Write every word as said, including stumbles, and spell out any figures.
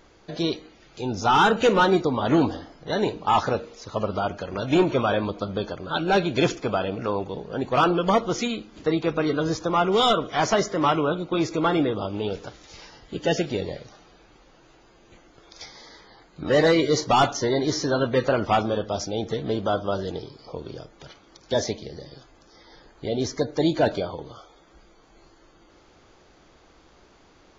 कि इंजार के मानी तो मालूम है, यानी आखिरत से खबरदार करना, दीन के बारे में मुतब्बे करना, अल्लाह की गिरफ्त के बारे में लोगों को, यानी कुरान में बहुत वसी तरीके पर यह लफ्ज इस्तेमाल हुआ और ऐसा इस्तेमाल हुआ कि कोई इसके मानी में भाग नहीं होता। ये कैसे किया जाएगा? मेरे इस बात से, यानी इससे ज्यादा बेहतर अल्फाज मेरे पास नहीं थे, मेरी बात वाज़ेह नहीं हो गई आप पर। कैसे किया जाएगा, यानी इसका तरीका क्या होगा?